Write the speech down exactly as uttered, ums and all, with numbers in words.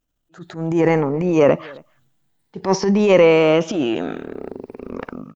tutto un dire e non dire. Ti posso dire, sì, mm,